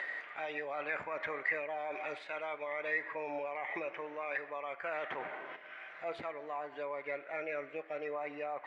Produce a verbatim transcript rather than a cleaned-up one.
أيها الإخوة الكرام، السلام عليكم ورحمة الله وبركاته. أسأل الله عز وجل أن يرزقني وإياكم